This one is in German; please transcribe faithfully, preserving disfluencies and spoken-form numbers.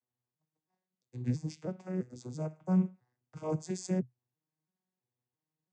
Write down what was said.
In diesem Stadtteil, so sagt man, braut sich sehr